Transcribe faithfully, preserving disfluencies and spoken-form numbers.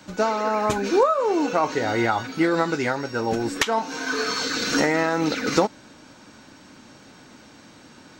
Done. Woo! Okay, yeah. You remember the armadillos. Jump. And don't...